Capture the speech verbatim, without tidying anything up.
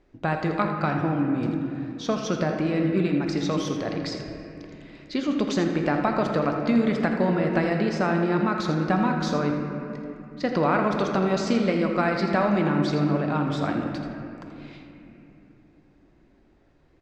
Päätyy akkain hommiin, sossutätien ylimmäksi sossutädiksi. Sisustuksen pitää pakosti olla tyylistä, komeata ja designia, maksoi mitä maksoi. Se tuo arvostusta myös sille, joka ei sitä omin ansion ole ansainnut.